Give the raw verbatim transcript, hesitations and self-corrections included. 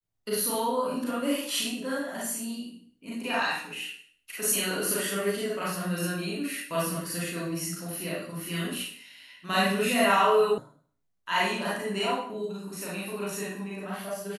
Eu sou introvertida, assim, entre aspas. Tipo assim, eu eu sou extrovertida próxima aos meus amigos, próxima a pessoas que eu me sinto confia confiante, mas no geral eu aí atender ao público, se alguém for grosseiro comigo é mais fácil de eu